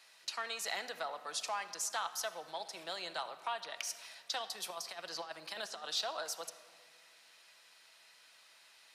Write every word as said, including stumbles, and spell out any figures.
Attorneys and developers trying to stop several multi-million dollar projects. Channel two's Ross Cabot is live in Kennesaw to show us what's